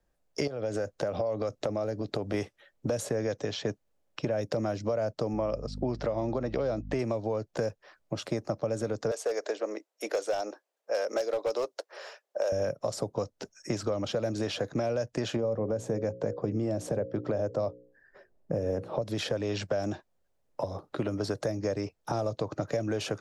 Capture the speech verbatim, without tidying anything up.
élvezettel hallgattam a legutóbbi beszélgetését Király Tamás barátommal az Ultrahangon. Egy olyan téma volt most két nappal ezelőtt a beszélgetésben, ami igazán megragadott a szokott izgalmas elemzések mellett, és arról beszélgettek, hogy milyen szerepük lehet a hadviselésben a különböző tengeri állatoknak, emlősöknek,